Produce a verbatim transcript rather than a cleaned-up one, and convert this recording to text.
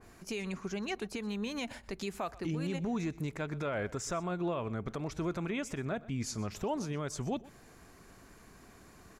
Детей у них уже нету, тем не менее, такие факты и были. И не будет никогда, это самое главное, потому что в этом реестре написано, что он занимается вот...